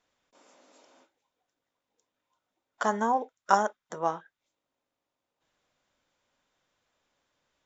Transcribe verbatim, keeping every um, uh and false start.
канал а два